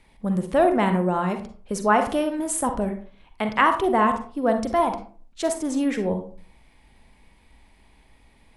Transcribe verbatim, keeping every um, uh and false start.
When the third man arrived, his wife gave him his supper, and after that he went to bed, just as usual.